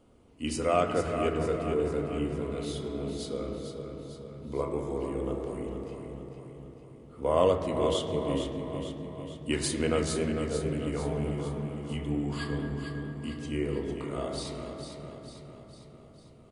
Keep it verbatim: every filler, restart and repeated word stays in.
Iz zraka jednoga divnoga sunca blagovolio napojiti. Hvala ti, Gospodi, jer si me na zemlji s milionima i dušom i tijelom ukrasio.